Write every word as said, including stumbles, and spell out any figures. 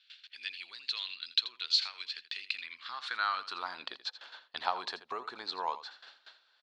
And then he went on and told us how it had taken him half an hour to land it, and how it had broken his rod.